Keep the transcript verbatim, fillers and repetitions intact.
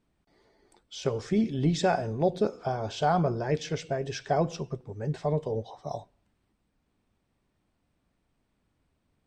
Sophie, Lisa en Lotte waren samen leidsters bij de scouts op het moment van het ongeval.